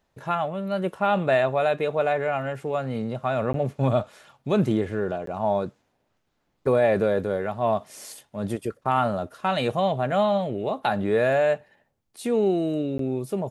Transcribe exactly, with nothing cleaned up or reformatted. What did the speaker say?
看，我说那就看呗，回来别回来这让人说你你好像有什么问题似的。然后对对对，然后我就去看了，看了以后，反正我感觉就这么